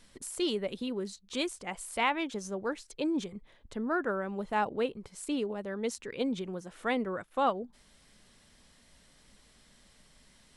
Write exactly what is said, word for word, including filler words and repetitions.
see that he was just as savage as the worst Injun, to murder him without waiting to see whether Mister Injun was a friend or a foe.